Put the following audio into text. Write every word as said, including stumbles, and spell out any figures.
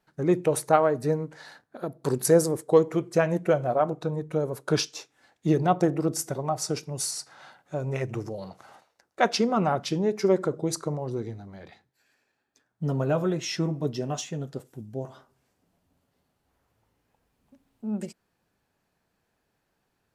Нали, то става един процес, в който тя нито е на работа, нито е в къщи. И едната и другата страна всъщност не е доволна. Така че има начини, човек ако иска може да ги намери. Намалява ли шурбаджанашвината в подбора?